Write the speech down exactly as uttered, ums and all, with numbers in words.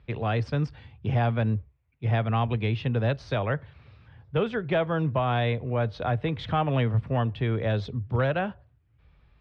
license, you have an you have an obligation to that seller. Those are governed by what's I think is commonly referred to as BRETA.